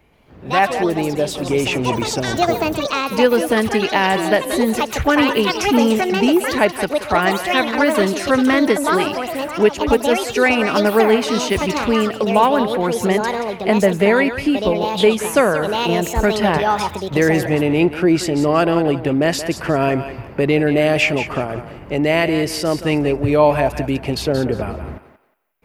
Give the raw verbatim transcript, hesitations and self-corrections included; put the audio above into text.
That's where the investigation will be centered. Dilicenti adds that since twenty eighteen, these types of crimes have risen tremendously, which puts a strain on the relationship between law enforcement and the very people they serve and protect. There has been an increase in not only domestic crime, but international crime, and that is something that we all have to be concerned about.